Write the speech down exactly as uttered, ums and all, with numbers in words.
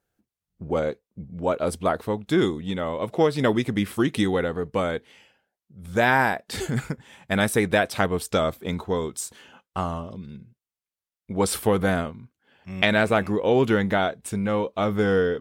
what what us black folk do. You know, of course, you know, we could be freaky or whatever, but that, and I say that type of stuff in quotes, um, was for them. Mm-hmm. And as I grew older and got to know other